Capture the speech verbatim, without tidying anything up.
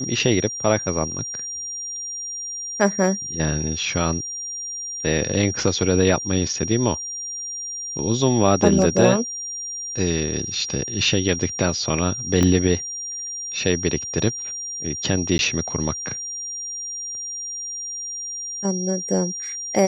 işe girip para kazanmak. Hı hı. Yani şu an e, en kısa sürede yapmayı istediğim o. Uzun vadeli de Anladım. e, işte işe girdikten sonra belli bir şey biriktirip e, kendi işimi kurmak. Anladım.